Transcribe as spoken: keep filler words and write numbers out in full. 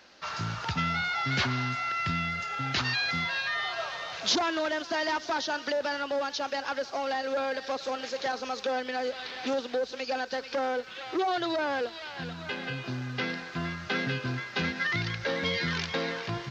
John know them style of fashion play by the number one champion of this online world. The first one, Mister Castleman's girl, me no use boots, me gonna take pearl. Round the world.